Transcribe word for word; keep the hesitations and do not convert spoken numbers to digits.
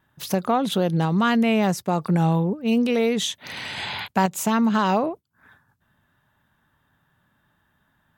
obstacles. We had no money. I spoke no English. But somehow